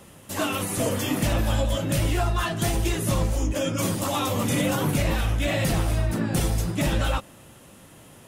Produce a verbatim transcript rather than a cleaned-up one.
La solidaire, on est yo Madrid qui s'en fout de nous trois, on est en guerre, guerre, guerre dans la